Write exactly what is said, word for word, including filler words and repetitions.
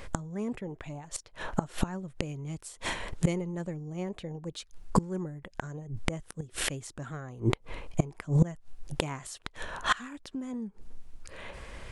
a lantern passed, a file of bayonets, then another lantern which glimmered on a deathly face behind, and Colette gasped, "Hartmann!"